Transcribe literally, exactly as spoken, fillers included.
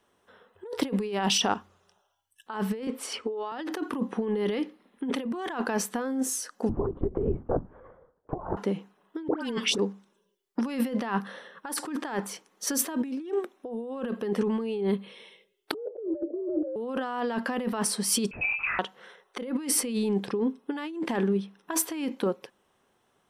Nu trebuie așa. Aveți o altă propunere? Întrebă Ragastans cu voce tristă. Poate, încă nu știu. Voi vedea. Ascultați, să stabilim o oră pentru mâine. Tot ora la care va sosi. Trebuie să intru înaintea lui. Asta e tot.